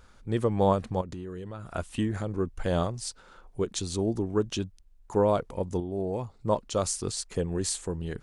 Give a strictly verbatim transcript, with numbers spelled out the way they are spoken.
Never mind, my dear Emma, a few hundred pounds, which is all the rigid gripe of the law, not justice, can wrest from you.